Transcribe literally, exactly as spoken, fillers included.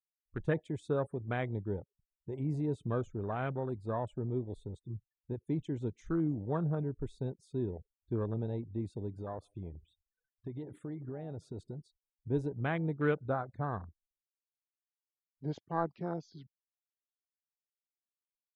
Protect yourself with MagnaGrip, the easiest, most reliable exhaust removal system that features a true one hundred percent seal to eliminate diesel exhaust fumes. To get free grant assistance, visit magna grip dot com. This podcast is